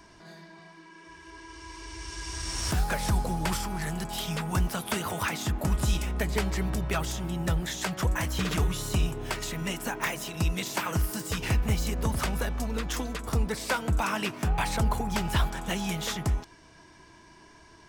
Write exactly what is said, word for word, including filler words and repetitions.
感受过无数人的体温，到最后还是孤寂。但认真不表示你能胜出爱情游戏。谁没在爱情里面杀了自己？那些都藏在不能触碰的伤疤里，把伤口隐藏来掩饰